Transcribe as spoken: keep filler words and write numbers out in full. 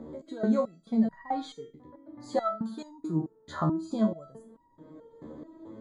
这又一天的开始，向天主呈现我的